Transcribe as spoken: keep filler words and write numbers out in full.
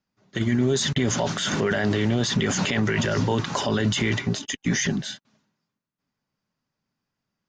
The University of Oxford and the University of Cambridge are both collegiate institutions.